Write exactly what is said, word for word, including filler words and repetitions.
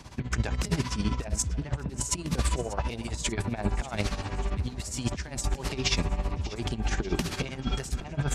productivity that's never been seen before in the history of mankind. You see transportation breaking through in the span of a